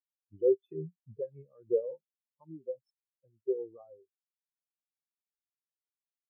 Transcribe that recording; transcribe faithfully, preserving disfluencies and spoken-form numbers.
Jochi, Demi Ardell, Tommy West, and Bill Riley.